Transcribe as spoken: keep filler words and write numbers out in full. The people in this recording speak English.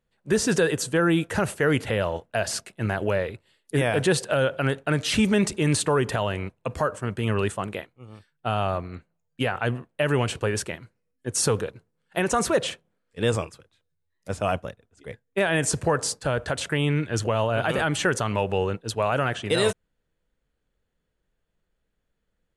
This is a, it's very kind of fairy tale-esque in that way. It, yeah. Just a, an, an achievement in storytelling apart from it being a really fun game. Mm-hmm. Um, yeah, I, everyone should play this game. It's so good. And it's on Switch. It is on Switch. That's how I played it. It's great. Yeah, and it supports t- touchscreen as well. Mm-hmm. I, I'm sure it's on mobile as well. I don't actually know. It is